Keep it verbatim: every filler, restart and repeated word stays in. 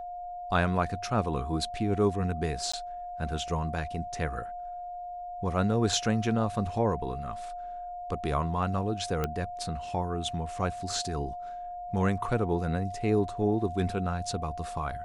I am like a traveler who has peered over an abyss and has drawn back in terror. What I know is strange enough and horrible enough, but beyond my knowledge there are depths and horrors more frightful still, more incredible than any tale told of winter nights about the fire.